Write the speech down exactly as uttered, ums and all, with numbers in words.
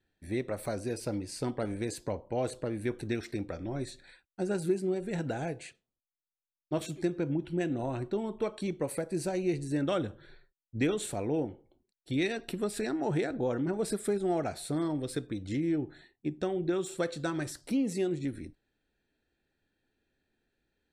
viver, para fazer essa missão, para viver esse propósito, para viver o que Deus tem para nós, mas às vezes não é verdade. Nosso tempo é muito menor. Então eu estou aqui, profeta Isaías, dizendo, olha, Deus falou que, é, que você ia morrer agora, mas você fez uma oração, você pediu, então Deus vai te dar mais quinze anos de vida.